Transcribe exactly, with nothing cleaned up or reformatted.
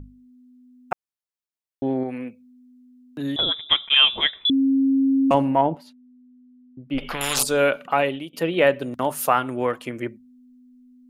um, some months because uh, I literally had no fun working with